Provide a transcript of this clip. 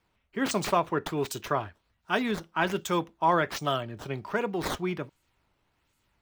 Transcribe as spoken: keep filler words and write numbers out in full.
Here's some software tools to try. I use iZotope R X nine. It's an incredible suite of